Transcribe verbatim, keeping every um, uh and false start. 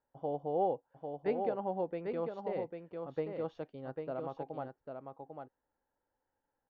方法を勉強の方法を勉強して勉強した気になったらまあここまで